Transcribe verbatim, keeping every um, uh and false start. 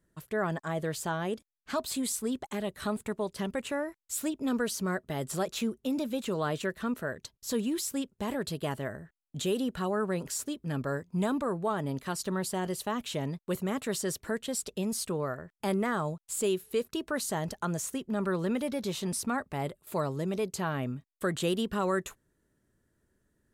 on either side helps you sleep at a comfortable temperature. Sleep Number smart beds let you individualize your comfort so you sleep better together. J D Power ranks Sleep Number number one in customer satisfaction with mattresses purchased in-store. And now, save fifty percent on the Sleep Number limited edition smart bed for a limited time. For J D Power